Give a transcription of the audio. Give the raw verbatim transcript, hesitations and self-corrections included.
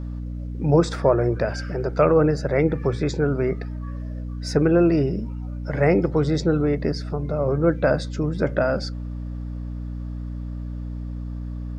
most following tasks. And the third one is ranked positional weight. Similarly, ranked positional weight is from the available task, choose the task